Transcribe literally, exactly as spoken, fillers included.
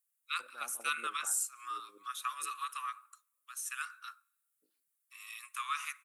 لا بشكل عام استنى ولا بس، ما مش عاوز اقاطعك، بس لا. إيه، انت واحد